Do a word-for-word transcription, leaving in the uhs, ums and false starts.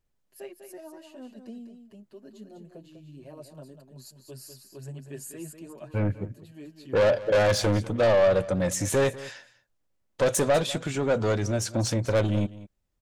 Sem, sem relaxando. Tem, tem toda a dinâmica de relacionamento com os, com os, os N P Cs que eu acho muito divertido. Eu, eu acho muito da hora também. Assim, você pode ser vários tipos de jogadores, né? Se concentrar ali em